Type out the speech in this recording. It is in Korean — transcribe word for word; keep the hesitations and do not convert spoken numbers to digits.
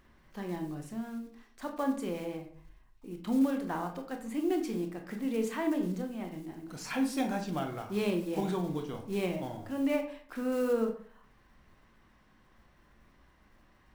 당연한 것은 첫 번째 이 동물도 나와 똑같은 생명체니까 그들의 삶을 인정해야 된다는 거죠. 그 살생하지 말라. 예, 예. 거기서 온 거죠. 예. 어. 그런데 그